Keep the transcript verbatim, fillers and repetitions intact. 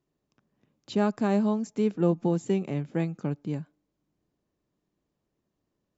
Chia Kiah Hong Steve Lau Poo Seng and Frank Cloutier